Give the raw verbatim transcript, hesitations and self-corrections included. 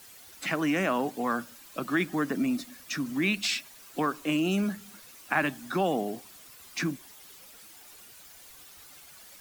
Teleo, or a Greek word that means to reach or aim at a goal, to